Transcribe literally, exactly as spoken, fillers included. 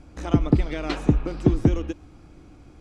خرا ما كاين غير راسي بنتو زيرو